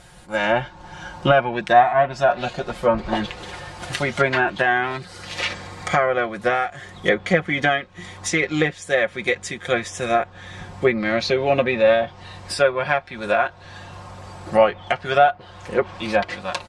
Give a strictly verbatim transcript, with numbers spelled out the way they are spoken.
there, level with that. How does that look at the front then? If we bring that down, parallel with that, you know, careful you don't see it lifts there if we get too close to that wing mirror, so we want to be there. So we're happy with that. Right, happy with that? Yep, he's happy with that.